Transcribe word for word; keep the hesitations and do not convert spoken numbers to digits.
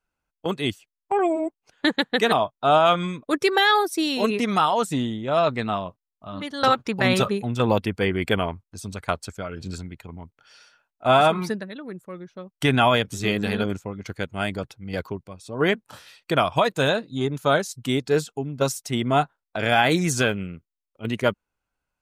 Und ich. Hallo. Genau. Ähm, und die Mausi. Und die Mausi, ja, genau. Little Lottie Baby. Unser, unser Lottie Baby, genau. Das ist unsere Katze für alle, die das im Mikro haben. Ähm, das in der Halloween-Folge schon. Genau, ich habe das ja in der Halloween-Folge schon gehört. Mein Gott, mea culpa, sorry. Genau, heute jedenfalls geht es um das Thema Reisen. Und ich glaube,